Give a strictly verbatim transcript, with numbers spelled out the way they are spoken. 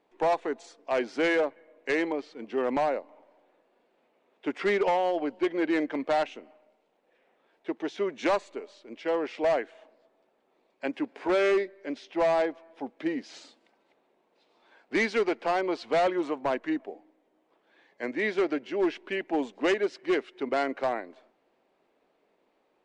prophets Isaiah, Amos, and Jeremiah, to treat all with dignity and compassion, to pursue justice and cherish life, and to pray and strive for peace. These are the timeless values of my people, and these are the Jewish people's greatest gift to mankind.